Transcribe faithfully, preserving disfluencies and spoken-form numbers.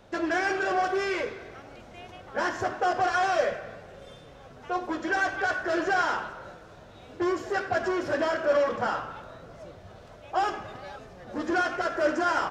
जब नरेंद्र मोदी राज सत्ता पर आए तो गुजरात का कर्जा बीस से पच्चीस हजार करोड़ था। अब गुजरात का कर्जा